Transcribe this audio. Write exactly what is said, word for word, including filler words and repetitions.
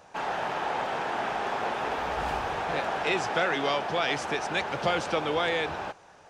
It is very well placed. It's nicked the post on the way in.